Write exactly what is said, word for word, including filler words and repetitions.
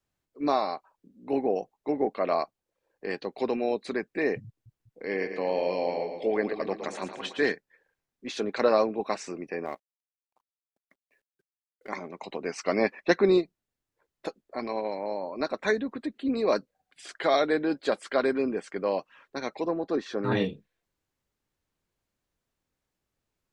まあ、午後、午後から、えっと、子供を連れて、えっと、公園とかどっか散歩して、一緒に体を動かすみたいな、あの、ことですかね。逆に、たあのーなんか体力的には疲れるっちゃ疲れるんですけど、なんか子供と一緒にはい。